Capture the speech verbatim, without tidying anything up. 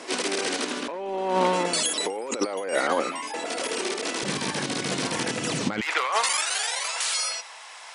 Oh, puta la weá, weón. Malito, ¿no?